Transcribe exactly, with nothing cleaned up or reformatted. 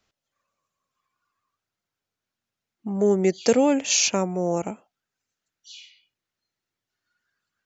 мумий тролль шамора